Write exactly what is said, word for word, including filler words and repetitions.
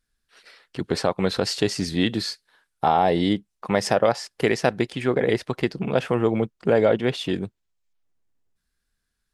Que o pessoal começou a assistir esses vídeos, aí começaram a s- querer saber que jogo era esse, porque todo mundo achou um jogo muito legal e divertido.